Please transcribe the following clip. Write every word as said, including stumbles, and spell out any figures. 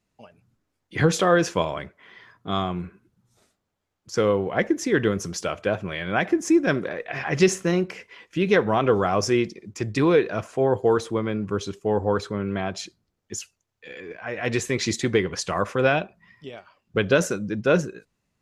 Her star is falling. Um, so I could see her doing some stuff, definitely. And I could see them. I, I just think if you get Ronda Rousey to do it, a four horsewomen versus four horsewomen match, is I, I just think she's too big of a star for that. Yeah. But it does, it does,